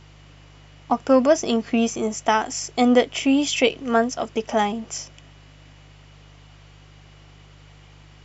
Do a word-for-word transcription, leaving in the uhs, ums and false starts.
October's increase in starts ended three straight months of declines